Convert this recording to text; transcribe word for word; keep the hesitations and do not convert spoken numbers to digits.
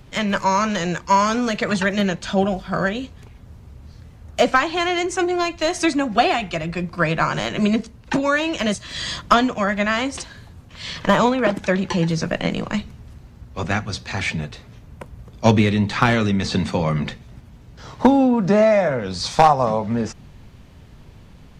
and on and on like it was written in a total hurry. If I handed in something like this, there's no way I'd get a good grade on it. I mean, it's boring and it's unorganized. And I only read thirty pages of it anyway. Well, that was passionate, albeit entirely misinformed. Who dares follow Miss...